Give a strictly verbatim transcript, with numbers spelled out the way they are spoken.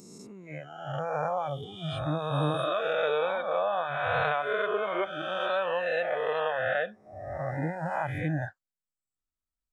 عارفينها